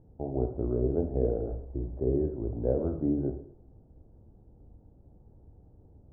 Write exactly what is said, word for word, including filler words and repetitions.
With the raven hair, his days would never be the